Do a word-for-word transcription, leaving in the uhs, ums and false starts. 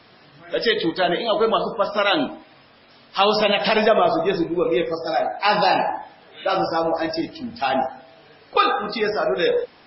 kace cuta ne in akwai masu fassaran Hausa na tarjuma su je su duba me fassara azan za su samu an ce cuta ne kul mutum ya sadu da